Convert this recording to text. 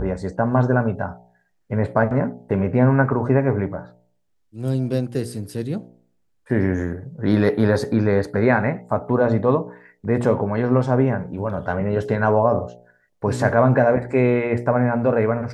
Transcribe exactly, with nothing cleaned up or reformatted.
si están más de la mitad en España, te metían una crujida que flipas. No inventes, ¿en serio? Sí, sí, sí. Y, le- y les, y les pedían, ¿eh? Facturas y todo. De hecho, como ellos lo sabían, y bueno, también ellos tienen abogados, pues Ujú. sacaban cada vez que estaban en Andorra, iban a